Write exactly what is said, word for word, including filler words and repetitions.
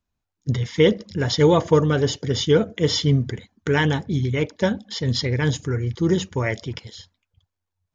De fet, la seva forma d'expressió és simple, plana i directa, sense grans floritures poètiques.